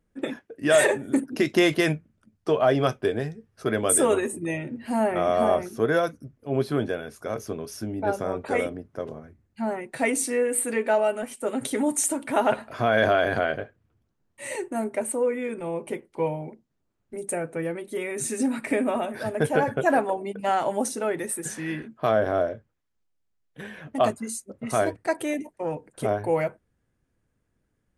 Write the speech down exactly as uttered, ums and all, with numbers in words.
いや、け、経験と相まってね、それまでそうの。ですね。はい、ああ、はい。それは面白いんじゃないですか、そのすみれあの、さんから回、見た場合。はい、回収する側の人の気持ちとか、はいはいはい。なんかそういうのを結構見ちゃうと、闇金牛島くんは、あの、キャラ、キャラもみんな面白いですし、はいはい。なんかあ、実、実はい、写化系だと結はい。構やっ